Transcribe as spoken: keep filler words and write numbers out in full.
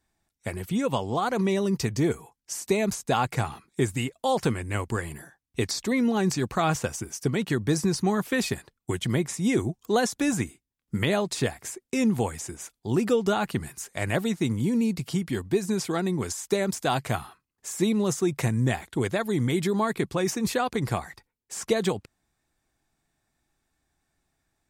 And if you have a lot of mailing to do, Stamps dot com is the ultimate no-brainer. It streamlines your processes to make your business more efficient, which makes you less busy. Mail checks, invoices, legal documents, and everything you need to keep your business running with Stamps dot com. Seamlessly connect with every major marketplace and shopping cart. Schedule